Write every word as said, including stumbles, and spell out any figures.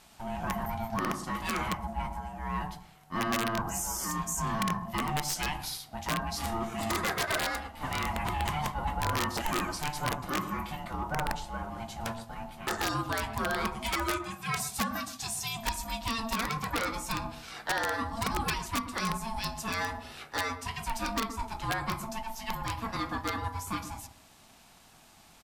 Tickets are ten bucks at the door. Get some tickets to give away coming up.